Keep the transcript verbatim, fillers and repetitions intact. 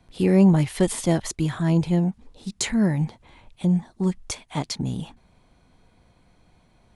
Hearing my footsteps behind him, he turned and looked at me.